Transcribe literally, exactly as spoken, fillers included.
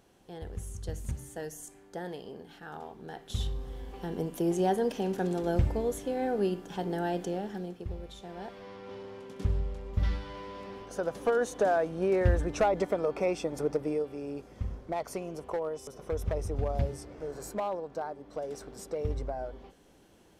And it was just so stunning how much um, enthusiasm came from the locals here. We had no idea how many people would show up. So the first uh, years, we tried different locations with the V O V. Maxine's, of course, was the first place it was. It was a small little divey place with a stage about